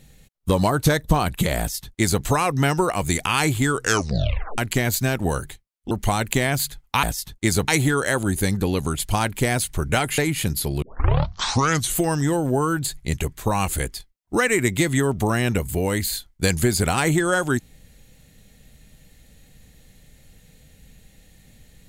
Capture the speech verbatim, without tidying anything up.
The Martech Podcast is a proud member of the I Hear Everything Podcast Network. Our podcast is a I Hear Everything delivers podcast production solution. Transform your words into profit. Ready to give your brand a voice? Then visit I Hear Everything.